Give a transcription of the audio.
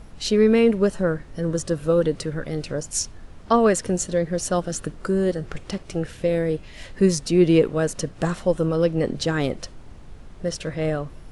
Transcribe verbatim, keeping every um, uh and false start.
She remained with her and was devoted to her interests, always considering herself as the good and protecting fairy whose duty it was to baffle the malignant giant, Mister Hale.